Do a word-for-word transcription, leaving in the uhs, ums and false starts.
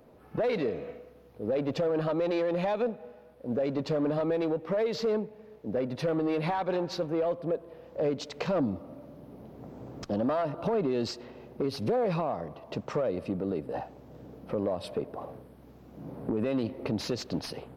They do. They determine how many are in heaven, and they determine how many will praise Him, and they determine the inhabitants of the ultimate age to come. And my point is, it's very hard to pray, if you believe that, for lost people with any consistency.